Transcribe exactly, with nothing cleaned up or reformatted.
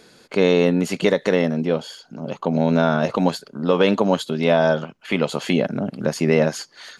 que ni siquiera creen en Dios, ¿no? Es como una, es como, lo ven como estudiar filosofía, ¿no? Y las ideas